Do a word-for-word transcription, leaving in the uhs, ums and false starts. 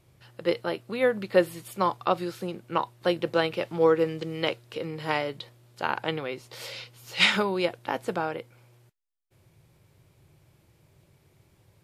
a bit like weird because it's not obviously not like the blanket more than the neck and head. That anyways. So yeah, that's about it.